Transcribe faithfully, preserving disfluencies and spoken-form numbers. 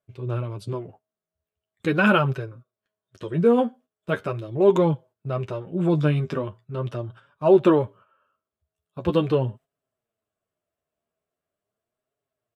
to nahrávať znovu. Keď nahrám ten, to video, tak tam dám logo, dám tam úvodné intro, dám tam outro a potom to